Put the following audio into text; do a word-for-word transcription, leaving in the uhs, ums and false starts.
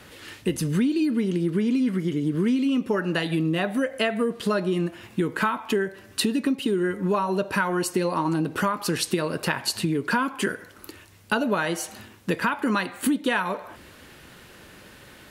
It's really, really, really, really, really important that you never ever plug in your copter to the computer while the power is still on and the props are still attached to your copter. Otherwise, the copter might freak out